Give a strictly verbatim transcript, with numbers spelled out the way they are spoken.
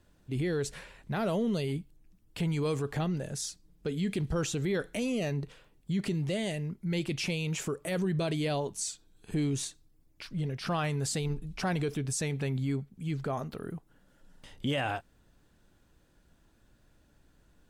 Here is not only can you overcome this, but you can persevere, and you can then make a change for everybody else who's, you know, trying the same, trying to go through the same thing you you've gone through. Yeah.